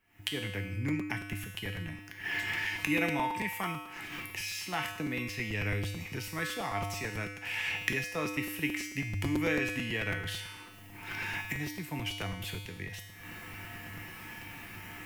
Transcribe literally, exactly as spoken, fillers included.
verkeerde ding, noem ek die verkeerde ding. Die Here maak nie van slegte mense heroes nie. Dis vir my so hartseer dat deesdae is die flieks, die boewe is die heroes. En dis nie veronderstel om so te wees nie.